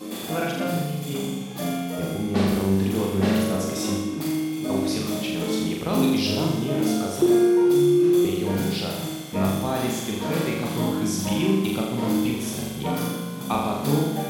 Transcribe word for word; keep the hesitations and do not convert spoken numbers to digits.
Враждебные идеи. Я помню, когда он тряпал одной гражданской семьи, а у всех начинался неправы, и жена мне рассказала. Ее мужа напали скиллхеды, как он их избил и как он отбился от них. А потом